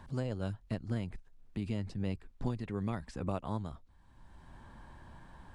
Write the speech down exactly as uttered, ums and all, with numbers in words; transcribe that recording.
Layla, at length, began to make pointed remarks about Alma.